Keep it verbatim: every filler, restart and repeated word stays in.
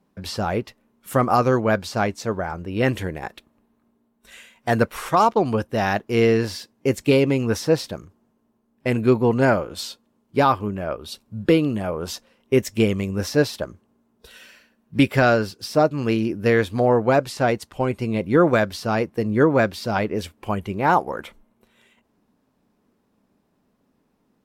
website from other websites around the internet. And the problem with that is it's gaming the system. And Google knows, Yahoo knows, Bing knows it's gaming the system. Because suddenly there's more websites pointing at your website than your website is pointing outward.